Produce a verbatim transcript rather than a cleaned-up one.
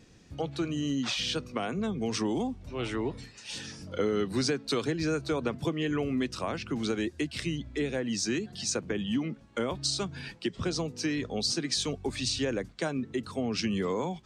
Anthony Chapman, bonjour. Bonjour. Euh, vous êtes réalisateur d'un premier long métrage que vous avez écrit et réalisé qui s'appelle Young Earths, qui est présenté en sélection officielle à Cannes Écran Junior.